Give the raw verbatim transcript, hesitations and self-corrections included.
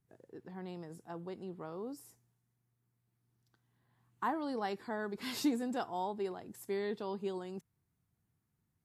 her name is uh, Whitney Rose. I really like her because she's into all the like spiritual healing